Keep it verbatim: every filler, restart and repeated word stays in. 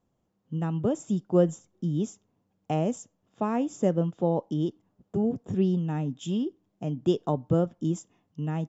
number sequence is S five seven four eight two three nine G and date of birth is nine